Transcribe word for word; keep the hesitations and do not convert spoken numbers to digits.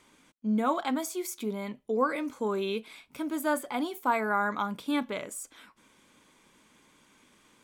No M S U student or employee can possess any firearm on campus.